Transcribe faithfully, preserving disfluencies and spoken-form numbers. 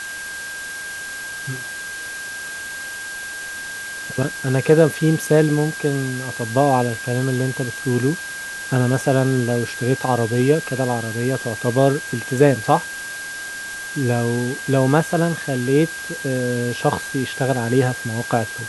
طب انا كده في مثال ممكن اطبقه على الكلام اللي انت بتقوله. انا مثلا لو اشتريت عربية كده، العربية تعتبر التزام، صح؟ لو لو مثلا خليت آه، شخص يشتغل عليها في مواقع التواصل